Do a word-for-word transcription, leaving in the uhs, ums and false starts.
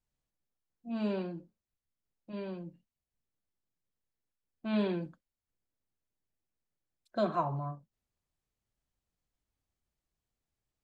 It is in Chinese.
嗯嗯嗯，更好吗？